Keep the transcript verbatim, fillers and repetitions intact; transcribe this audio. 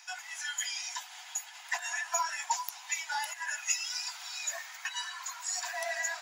Everybody wants to be my enemy.